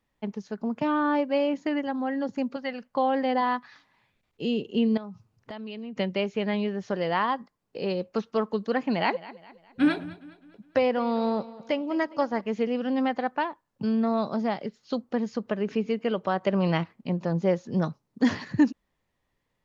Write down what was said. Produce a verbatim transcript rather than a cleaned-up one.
Entonces fue como que, ay, ve ese del amor en los tiempos del cólera. Y, y no, también intenté Cien años de soledad, eh, pues por cultura general, Ujú. pero tengo una cosa, que si el libro no me atrapa, no, o sea, es súper, súper difícil que lo pueda terminar. Entonces, no.